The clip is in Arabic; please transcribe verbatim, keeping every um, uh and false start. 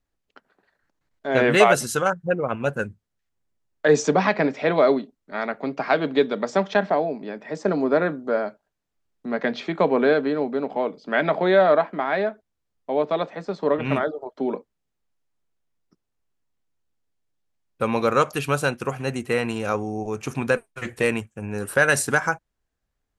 طب آه، ليه بس؟ بعد. السباحه حلوه عامه. السباحه كانت حلوه قوي، انا كنت حابب جدا، بس انا ما كنتش عارف اعوم. يعني تحس ان المدرب آه، ما كانش فيه قابليه بينه وبينه خالص، مع ان اخويا راح معايا. هو ثلاث حصص والراجل كان امم عايزه في بطوله. طب ما جربتش مثلا تروح نادي تاني او تشوف مدرب تاني؟ ان فعلا السباحه